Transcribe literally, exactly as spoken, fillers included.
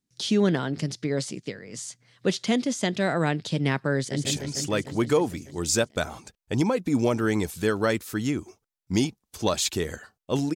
QAnon conspiracy theories, which tend to center around kidnappers and... like Wegovy or Zepbound. And you might be wondering if they're right for you. Meet PlushCare, a